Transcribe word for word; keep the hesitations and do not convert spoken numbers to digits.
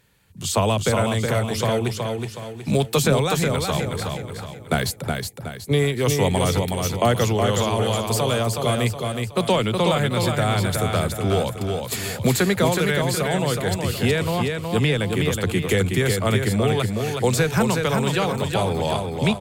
salaperäinen kuin Sauli, Sauli, mutta se on lähinnä Sauli, Sauli näistä, näistä, näistä. Niin, jos niin, suomalaiset, suomalaiset aika suuri osa haluaa, että Sale jatkaa, niin no toi nyt on lähinnä sitä äänestetään tuo. Mutta se, mikä Olli Rehnissä on oikeasti hienoa ja mielenkiintoistakin kenties, ainakin mulle, on se, että hän on pelannut jalkapalloa